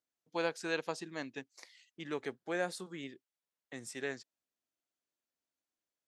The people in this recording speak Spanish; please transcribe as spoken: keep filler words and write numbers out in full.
puede acceder fácilmente y lo que pueda subir en silencio.